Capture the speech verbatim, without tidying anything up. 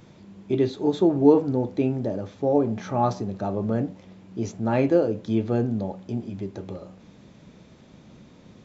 it is also worth noting that a fall in trust in the Government is neither a given nor inevitable